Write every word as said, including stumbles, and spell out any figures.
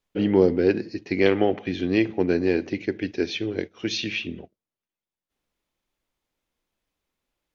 Ali Mohammed est également emprisonné et condamné à la décapitation et à crucifiement.